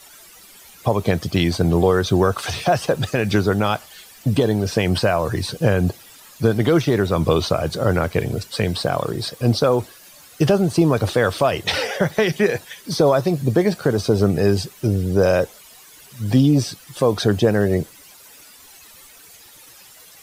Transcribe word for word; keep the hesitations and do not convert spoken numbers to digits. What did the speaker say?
public entities and the lawyers who work for the asset managers are not getting the same salaries, and the negotiators on both sides are not getting the same salaries. And so it doesn't seem like a fair fight, right? So I think the biggest criticism is that these folks are generating